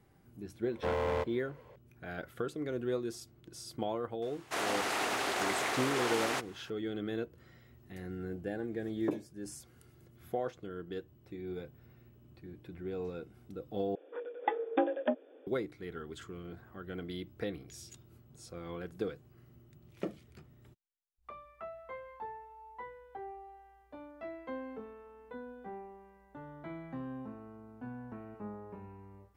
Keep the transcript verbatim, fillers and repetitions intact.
this drill channel here. Uh, first I'm going to drill this, this smaller hole for the screw later on. I'll show you in a minute. And then I'm going to use this Forstner bit to uh, to to drill uh, the old weight later, which will, are going to be pennies. So let's do it.